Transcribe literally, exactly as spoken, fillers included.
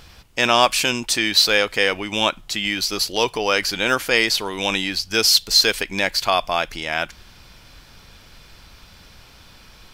an option to say, okay, we want to use this local exit interface, or we want to use this specific Nexthop I P address.